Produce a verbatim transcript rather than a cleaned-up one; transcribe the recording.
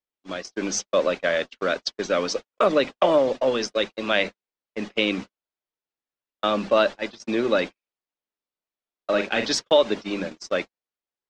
my students felt like I had Tourette's because I was oh, like, oh, always like in my, in pain. Um, but I just knew like, like I just called the demons. Like